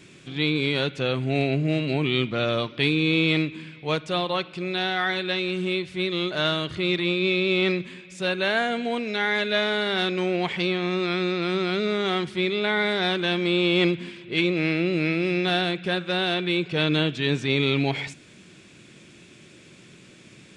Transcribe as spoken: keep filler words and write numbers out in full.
ذريته هم الباقين وتركنا عليه في الآخرين سلام على نوح في العالمين إنا كذلك نجزي المحسنين